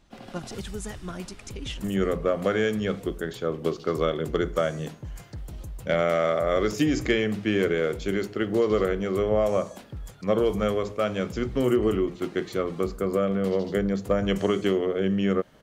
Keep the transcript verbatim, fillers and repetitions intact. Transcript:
But it was at my dictation. Мира, да, марионетку, как сейчас бы сказали, Британии. Российская империя через три года организовала народное восстание, цветную революцию, как сейчас бы сказали, в Афганистане против эмира.